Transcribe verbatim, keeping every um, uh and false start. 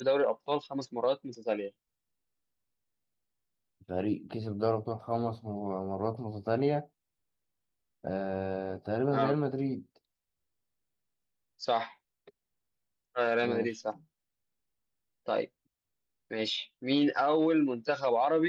في دوري الأبطال خمس مرات متتالية. فريق كسب دوري الأبطال خمس مر- مرات متتالية. آه تقريبا ريال اه مدريد. صح. آه ريال مدريد ماشي. صح. طيب ماشي، مين أول منتخب عربي